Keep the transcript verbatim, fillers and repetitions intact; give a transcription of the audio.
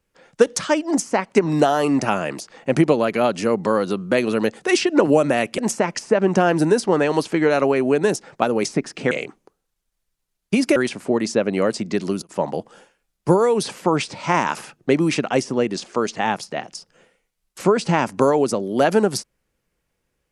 The Titans sacked him nine times. And people are like, oh, Joe Burrow, the Bengals are... They shouldn't have won that. Getting sacked seven times in this one. They almost figured out a way to win this. By the way, six carry game. He's getting carries for forty-seven yards. He did lose a fumble. Burrow's first half, maybe we should isolate his first half stats. First half, Burrow was eleven of